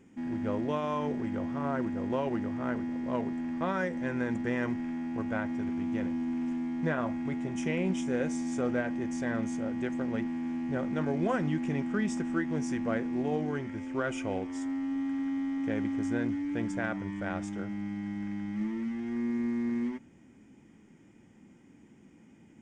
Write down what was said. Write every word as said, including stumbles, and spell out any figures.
We go low, we go high, we go low, we go high, we go low, we go high, and then bam, we're back to the beginning. Now, we can change this so that it sounds uh, differently. Now, number one, you can increase the frequency by lowering the thresholds, okay, because then things happen faster.